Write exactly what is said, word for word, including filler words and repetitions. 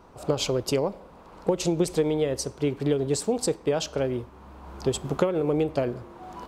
нашего тела. Очень быстро меняется при определенных дисфункциях pH крови, то есть буквально моментально.